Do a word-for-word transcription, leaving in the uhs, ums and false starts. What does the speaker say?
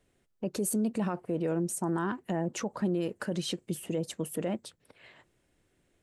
Ya kesinlikle hak veriyorum sana. Ee, çok hani karışık bir süreç bu süreç.